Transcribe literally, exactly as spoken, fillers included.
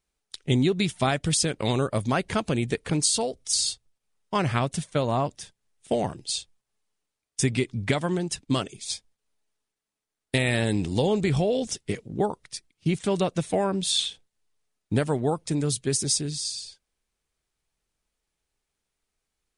and you'll be five percent owner of my company that consults on how to fill out forms to get government monies. And lo and behold, it worked. He filled out the forms, never worked in those businesses.